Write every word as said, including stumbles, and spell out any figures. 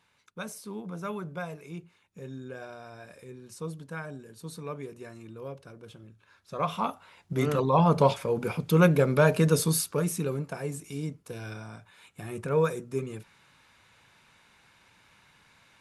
بس وبزود بقى الايه ال- الصوص بتاع الصوص الابيض يعني اللي هو بتاع البشاميل. بصراحه امم. بيطلعوها تحفه، وبيحطوا لك جنبها كده صوص سبايسي لو انت عايز ايه ت- يعني تروق الدنيا.